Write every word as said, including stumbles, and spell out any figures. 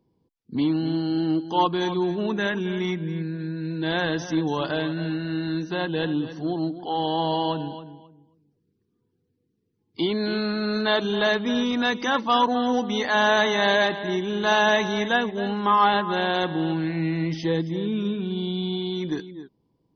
من قبل هدى للناس وأنزل الفرقان إن الذين كفروا بآيات الله لهم عذاب شديد